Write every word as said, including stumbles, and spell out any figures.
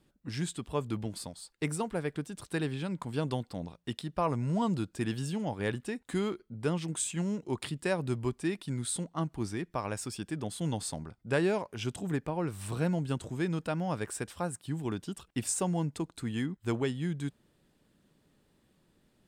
Juste preuve de bon sens. Exemple avec le titre Television qu'on vient d'entendre, et qui parle moins de télévision en réalité que d'injonctions aux critères de beauté qui nous sont imposés par la société dans son ensemble. D'ailleurs, je trouve les paroles vraiment bien trouvées, notamment avec cette phrase qui ouvre le titre « If someone talk to you the way you do »